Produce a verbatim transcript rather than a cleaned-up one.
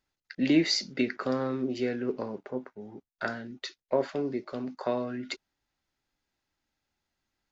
Leaves become yellow or purple and often become called